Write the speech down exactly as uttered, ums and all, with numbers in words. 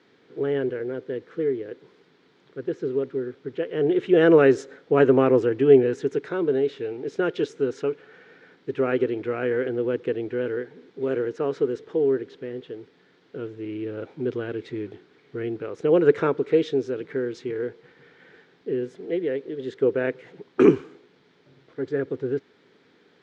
land are not that clear yet. But this is what we're projecting. And if you analyze why the models are doing this, it's a combination. It's not just the, so, the dry getting drier and the wet getting dreader, wetter. It's also this poleward expansion of the uh, mid-latitude rain belts. Now, one of the complications that occurs here is, maybe I would just go back, for example, to this.